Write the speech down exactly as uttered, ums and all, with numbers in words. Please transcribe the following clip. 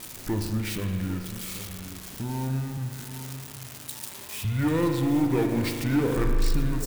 das Licht angeht. Ähm, hier so, da wo ich stehe, ein bisschen